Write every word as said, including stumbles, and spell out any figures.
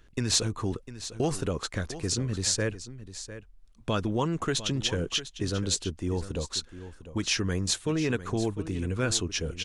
In the so-called Orthodox Catechism, it is said, "By the one Christian Church is understood the Orthodox, which remains fully in accord with the Universal Church,